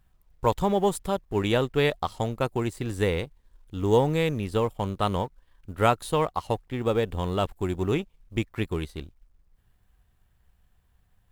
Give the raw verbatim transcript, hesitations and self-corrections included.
প্ৰথম অৱস্থাত পৰিয়ালটোৱে আশংকা কৰিছিল যে লুৱঙে নিজৰ সন্তানক ড্ৰাগছৰ আসক্তিৰ বাবে ধন লাভ কৰিবলৈ বিক্ৰী কৰিছিল।